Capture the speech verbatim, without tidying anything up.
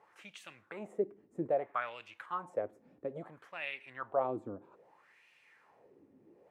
teach some basic synthetic biology concepts that you can play in your browser.